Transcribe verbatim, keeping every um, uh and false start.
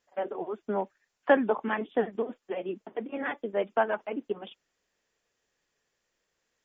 سره اوس نو تل دښمن شل دوست لري. په دې نه چې زجبه غفاري کې مش